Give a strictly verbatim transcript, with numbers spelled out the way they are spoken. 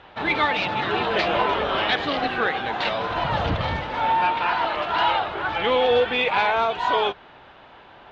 Free Guardian here. Absolutely free. You'll be absolutely